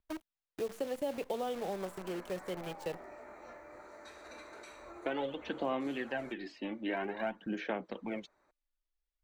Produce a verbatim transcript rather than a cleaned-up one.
Yoksa mesela bir olay mı olması gerekiyor senin için? Ben oldukça tahammül eden birisiyim. Yani her türlü şarta uyum